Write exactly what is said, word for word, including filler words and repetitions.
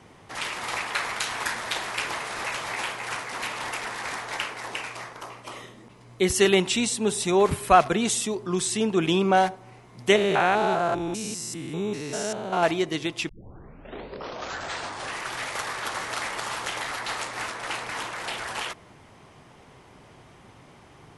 Excelentíssimo senhor Fabrício Lucindo Lima, delegado Maria de Jetibá.